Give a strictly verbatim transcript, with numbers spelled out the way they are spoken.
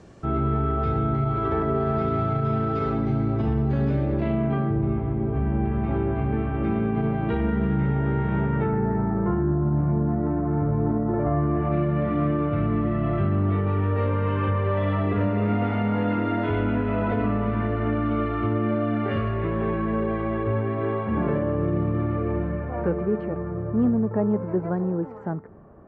В тот вечер Нина наконец дозвонилась в Санкт-Петербург.